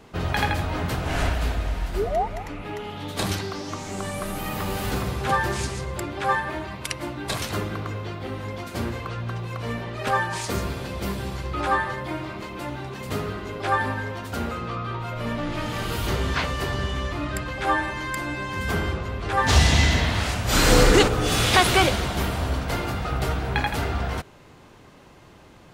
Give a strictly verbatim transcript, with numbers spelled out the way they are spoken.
助かる。